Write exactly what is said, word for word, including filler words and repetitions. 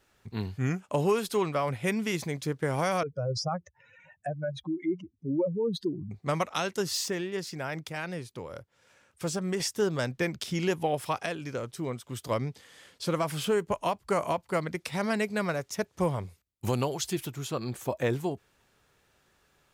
Mm. Mm. Og hovedstolen var jo en henvisning til Per Højholt, der havde sagt, at man skulle ikke bruge af hovedstolen. Man måtte aldrig sælge sin egen kernehistorie. For så mistede man den kilde, hvorfra al litteraturen skulle strømme. Så der var forsøg på opgør, opgør, men det kan man ikke, når man er tæt på ham. Hvornår stifter du sådan for alvor